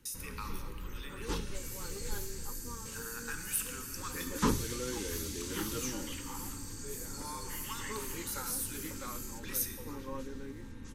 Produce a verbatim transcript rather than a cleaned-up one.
à rendre de l'énergie. Un, un muscle moins réduit. Moins blessé.